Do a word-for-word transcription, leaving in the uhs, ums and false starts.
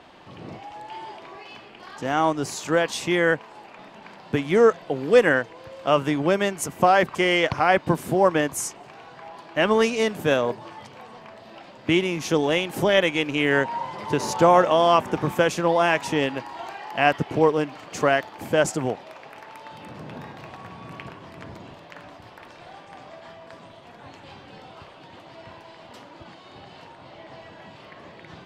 Down the stretch here, but you're a winner of the women's five K high performance, Emily Infeld, beating Shalane Flanagan here to start off the professional action at the Portland Track Festival.